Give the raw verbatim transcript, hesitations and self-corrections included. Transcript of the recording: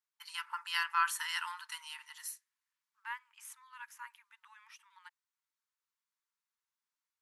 yapan bir yer varsa eğer onu da deneyebiliriz. Ben isim olarak sanki bir duymuştum bunu.